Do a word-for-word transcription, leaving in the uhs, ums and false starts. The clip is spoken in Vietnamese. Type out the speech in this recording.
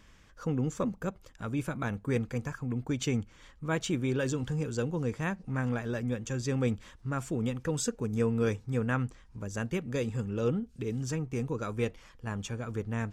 không đúng phẩm cấp, vi phạm bản quyền, canh tác không đúng quy trình và chỉ vì lợi dụng thương hiệu giống của người khác mang lại lợi nhuận cho riêng mình mà phủ nhận công sức của nhiều người, nhiều năm và gián tiếp gây ảnh hưởng lớn đến danh tiếng của gạo Việt, làm cho gạo Việt Nam